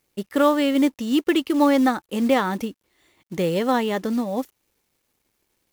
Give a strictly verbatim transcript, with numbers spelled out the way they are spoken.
മൈക്രോവേവിന് തീ പിടിക്കുമോയെന്നാ എൻറെ ആധി. ദയവായി അതൊന്ന് ഓഫ്